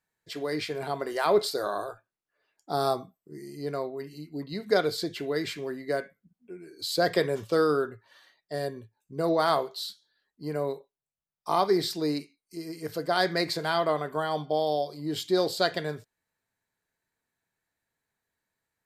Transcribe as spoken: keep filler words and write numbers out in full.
situation and how many outs there are. Um, you know, when, you, when you've got a situation where you got second and third and no outs, you know, obviously if a guy makes an out on a ground ball, you're still second and